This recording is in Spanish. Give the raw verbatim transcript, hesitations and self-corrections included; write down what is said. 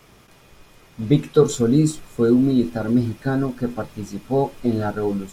Víctor Solís fue un militar mexicano que participó en la Revolución